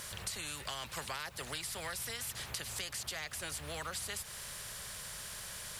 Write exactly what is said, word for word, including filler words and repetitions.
to um, provide the resources to fix Jackson's water system.